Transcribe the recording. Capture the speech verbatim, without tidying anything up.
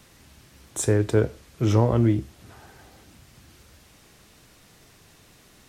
zählte Jean Anouilh.